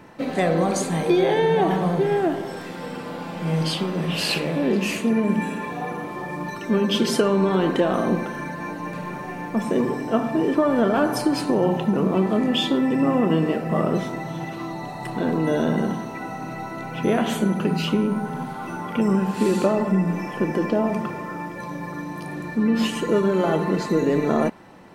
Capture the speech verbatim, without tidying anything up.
There was like yeah, that. Yeah. Yeah, she was sweet. Sure. When she saw my dog, I think, I think it was one of the lads was walking on, on a Sunday morning it was. And uh, she asked them, could she give him a few bones for the dog? And this other lad was with him, like.